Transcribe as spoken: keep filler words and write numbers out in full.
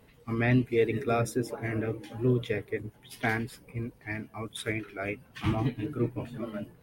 A man wearing glasses and a blue jacket stands in an outside line among a group of women.